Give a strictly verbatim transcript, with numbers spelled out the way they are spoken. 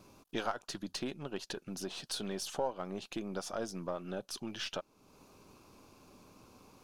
Ihre Aktivitäten richteten sich zunächst vorrangig gegen das Eisenbahnnetz um die Stadt.